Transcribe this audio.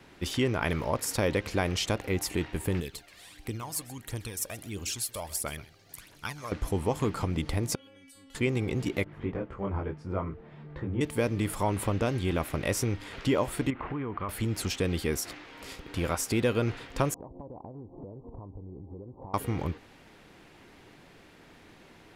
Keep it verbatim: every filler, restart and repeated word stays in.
sich hier in einem Ortsteil der kleinen Stadt Ealsfleet befindet. Genauso gut könnte es ein irisches Dorf sein. Einmal pro Woche kommen die Tänzer zum Training in die Ealsfleeter Turnhalle zusammen. Trainiert werden die Frauen von Daniela von Essen, die auch für die Choreografien zuständig ist. Die Rastederin tanzt auch bei der Irish Dance Company in Wilhelmshaven und